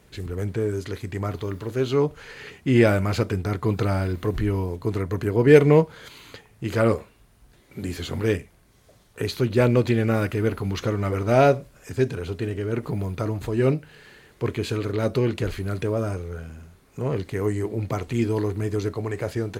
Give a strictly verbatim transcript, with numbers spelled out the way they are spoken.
Simplemente deslegitimar todo el proceso y además atentar contra el propio, contra el propio gobierno. Y claro, dices, hombre, esto ya no tiene nada que ver con buscar una verdad, etcétera. Eso tiene que ver con montar un follón, porque es el relato el que al final te va a dar, ¿no? El que hoy un partido, los medios de comunicación te